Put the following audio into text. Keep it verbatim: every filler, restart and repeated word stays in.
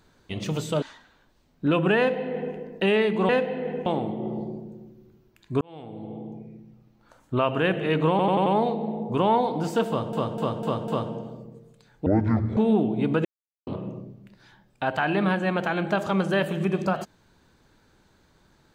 نشوف السؤال. لو بريب اي جرون جرون لا بريب اي جرون جرون دي صفة ف ف ف ف كو يبقى دي اتعلمها زي ما اتعلمتها في خمس دقايق في الفيديو بتاعتي.